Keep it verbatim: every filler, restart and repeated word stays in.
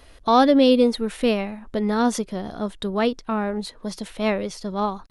All the maidens were fair, but Nausicaa of the white arms was the fairest of all.